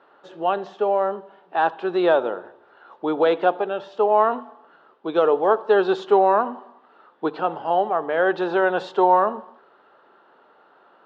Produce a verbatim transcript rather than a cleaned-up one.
One storm after the other. We wake up in a storm. We go to work, there's a storm. We come home, our marriages are in a storm.